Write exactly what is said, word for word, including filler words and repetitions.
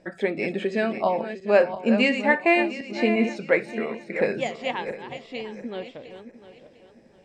character in the industry soon. Oh, well, in this her case, she needs to break through because yeah, she has. She's no choice.